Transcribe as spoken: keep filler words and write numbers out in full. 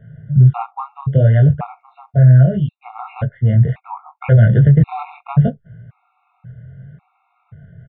cuando todavía los carros no se han frenado y accidentes. Pero bueno, yo sé que eso.